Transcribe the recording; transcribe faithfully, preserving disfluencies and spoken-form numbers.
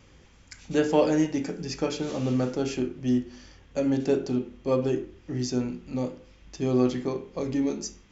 therefore any discussion on the matter should be admitted to the public reason not theological arguments